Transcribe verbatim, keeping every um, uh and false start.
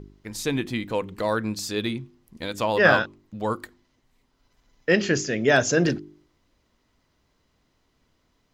I can send it to you, called Garden City, and it's all yeah. about work. Interesting. Yeah, send it.